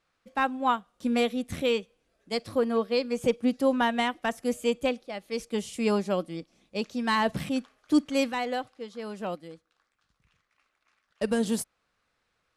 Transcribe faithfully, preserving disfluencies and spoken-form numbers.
pas moi qui mériterais d'être honorée, mais c'est plutôt ma mère parce que c'est elle qui a fait ce que je suis aujourd'hui et qui m'a appris toutes les valeurs que j'ai aujourd'hui. Eh ben, je